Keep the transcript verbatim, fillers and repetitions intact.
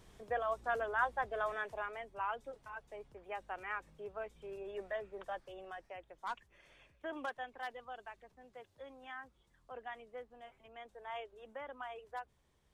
de la o sală la alta, de la un antrenament la altul, asta este viața mea activă și iubesc din toată inima ceea ce fac. Sâmbătă, într-adevăr, dacă sunteți în Iași, organizez un eveniment în aer liber, mai exact